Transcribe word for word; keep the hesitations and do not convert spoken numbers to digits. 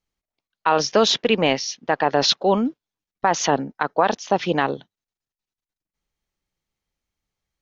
Els dos primers de cadascun passen a quarts de final.